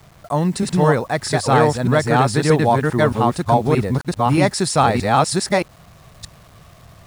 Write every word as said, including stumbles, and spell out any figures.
Own tutorial exercise and record a video walkthrough of how to complete it. The exercise is